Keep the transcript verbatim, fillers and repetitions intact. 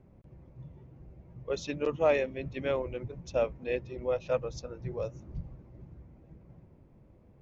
Oes unrhyw rhai yn mynd i mewn yn gyntaf neu ydy hi'n well aros tan y diwedd?